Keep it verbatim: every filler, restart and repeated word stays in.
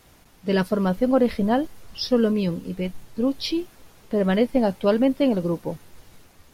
De la formación original, solo Myung y Petrucci permanecen actualmente en el grupo.